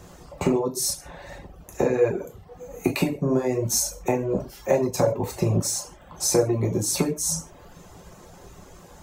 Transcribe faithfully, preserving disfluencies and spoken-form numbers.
clothes, uh, equipment, and any type of things selling in the streets.